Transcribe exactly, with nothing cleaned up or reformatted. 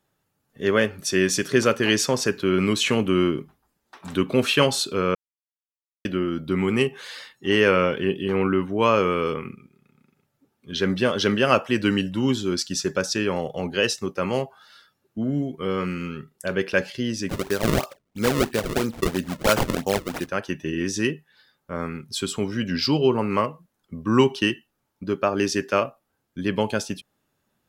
Et ouais, c'est, c'est très intéressant cette notion de, de confiance euh, de, de monnaie. Et, euh, et, et on le voit... Euh, J'aime bien, j'aime bien rappeler deux mille douze, ce qui s'est passé en, en Grèce notamment, où euh, avec la crise, et cetera, même les personnes qui avaient du cash en banque, et cetera, qui étaient aisées, euh, se sont vues du jour au lendemain bloquées de par les États, les banques institutionnelles.